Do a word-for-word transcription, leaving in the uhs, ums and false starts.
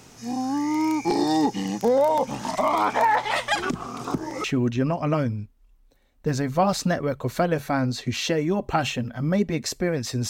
Shield, you're not alone. There's a vast network of fellow fans who share your passion and may be experiencing